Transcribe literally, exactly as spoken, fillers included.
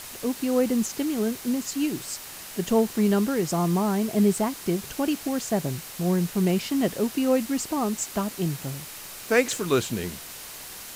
opioid and stimulant misuse. The toll-free number is online and is active twenty-four seven. More information at opioid response dot info. Thanks for listening.